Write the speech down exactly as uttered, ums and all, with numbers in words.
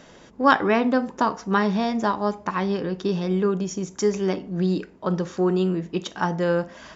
what random talks my hands are all tired okay hello this is just like we on the phoning with each other